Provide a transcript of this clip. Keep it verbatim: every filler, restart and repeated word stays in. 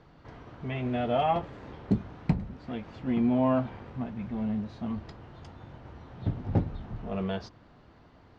main nut off. Looks like three more might be going into some. What a mess.